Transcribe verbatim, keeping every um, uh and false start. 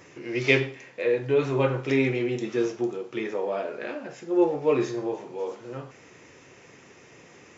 we can and those who want to play maybe they just book a place or what ya Singapore football is Singapore football you know